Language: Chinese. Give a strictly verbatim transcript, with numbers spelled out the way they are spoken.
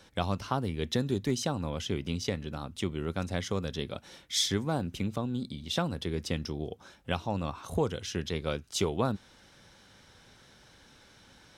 然后它的一个针对对象呢是有一定限制的啊，就比如刚才说的这个十万平方米以上的这个建筑物，然后呢或者是这个九万